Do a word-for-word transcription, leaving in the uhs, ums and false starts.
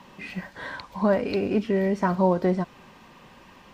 是，我一直想和我对象。